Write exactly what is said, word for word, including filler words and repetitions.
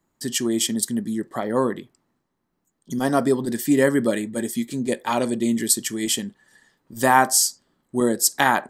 situation is going to be your priority. You might not be able to defeat everybody, but if you can get out of a dangerous situation, that's where it's at.